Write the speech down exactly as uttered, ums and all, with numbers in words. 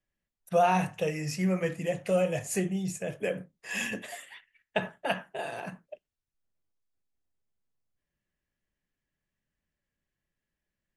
Basta, y encima me tirás todas las cenizas. la-